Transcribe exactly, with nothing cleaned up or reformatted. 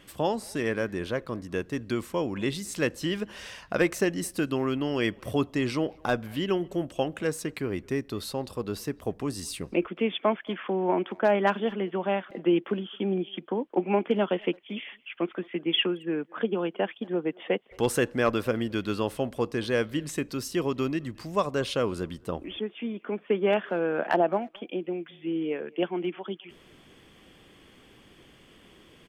France et elle a déjà candidaté deux fois aux législatives. Avec sa liste dont le nom est Protégeons Abbeville, on comprend que la sécurité est au centre de ses propositions. Écoutez, je pense qu'il faut en tout cas élargir les horaires des policiers municipaux, augmenter leur effectif. Je pense que c'est des choses prioritaires qui doivent être faites. Pour cette mère de famille de deux enfants, protéger Abbeville, c'est aussi redonner du pouvoir d'achat aux habitants. Je suis conseillère à la banque et donc j'ai des rendez-vous réguliers.